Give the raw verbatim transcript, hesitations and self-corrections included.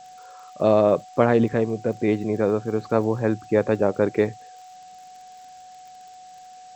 अ, पढ़ाई-लिखाई में उतना तेज़ नहीं था, तो फिर उसका वो हेल्प किया था जा कर के।